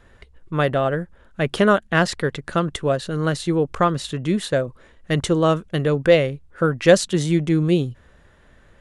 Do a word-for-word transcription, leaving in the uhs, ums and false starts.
My daughter, I cannot ask her to come to us unless you will promise to do so, and to love and obey her just as you do me."